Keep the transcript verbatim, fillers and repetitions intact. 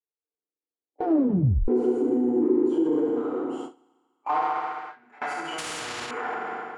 Two